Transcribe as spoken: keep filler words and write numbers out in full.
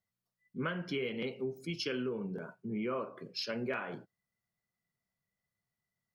Mantiene uffici a Londra, New York, Shanghai.